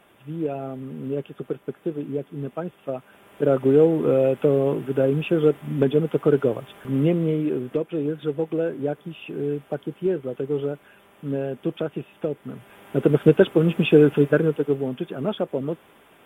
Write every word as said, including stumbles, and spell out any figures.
rozwija, jakie są perspektywy i jak inne państwa reagują, to wydaje mi się, że będziemy to korygować. Niemniej dobrze jest, że w ogóle jakiś pakiet jest, dlatego że tu czas jest istotny. Natomiast my też powinniśmy się solidarnie do tego włączyć, a nasza pomoc